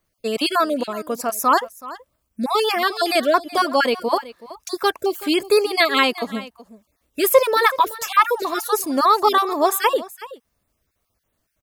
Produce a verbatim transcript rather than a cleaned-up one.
हेरिरहनु भएको छ सर? म यहाँ मैले रद्द गरेको टिकटको फिर्ती लिन आएको हुँ। यसरी मलाई अप्ठ्यारो महसुस नगराउनुहोस् है।